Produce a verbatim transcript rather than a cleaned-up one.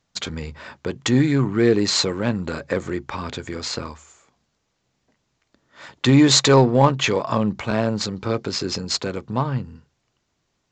to me, but do you really surrender every part of yourself? Do you still want your own plans and purposes instead of mine?